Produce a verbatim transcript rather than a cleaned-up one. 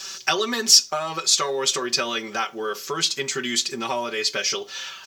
elements of Star Wars storytelling that were first introduced in the holiday special